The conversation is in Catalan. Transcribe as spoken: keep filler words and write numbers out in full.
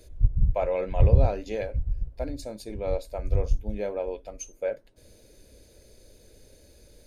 Però el meló d'Alger, tan insensible a les tendrors d'un llaurador tan sofert